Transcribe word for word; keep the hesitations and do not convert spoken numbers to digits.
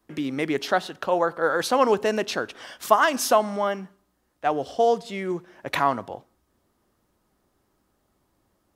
be maybe a trusted coworker or someone within the church. Find someone that will hold you accountable.